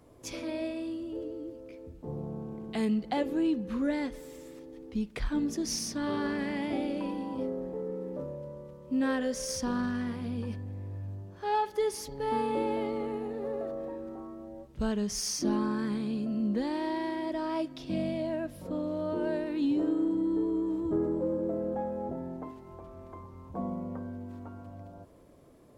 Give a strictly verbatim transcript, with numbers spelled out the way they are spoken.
Take, and every breath becomes a sigh, not a sigh of despair, but a sign that I care for you.